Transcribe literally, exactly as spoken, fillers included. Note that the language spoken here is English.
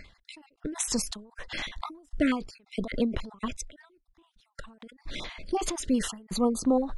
Mister Stork, I was bad-tempered and impolite, and I beg your pardon. Let us be friends once more.